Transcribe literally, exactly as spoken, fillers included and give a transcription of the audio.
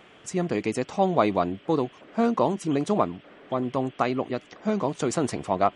資深隊記者湯慧雲報道香港佔領中環運動第六日香港最新情況㗎。